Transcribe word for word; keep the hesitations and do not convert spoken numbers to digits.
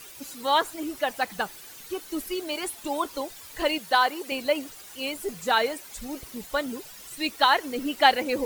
ਵਿਸ਼ਵਾਸ ਨਹੀਂ ਕਰ ਸਕਦਾ ਕਿ ਤੁਸੀਂ ਮੇਰੇ ਸਟੋਰ ਤੋਂ ਖਰੀਦਦਾਰੀ ਦੇ ਲਈ ਇਸ ਜਾਇਜ਼ ਛੂਟ ਕੂਪਨ ਨੂੰ ਸਵੀਕਾਰ ਨਹੀਂ ਕਰ ਰਹੇ ਹੋ।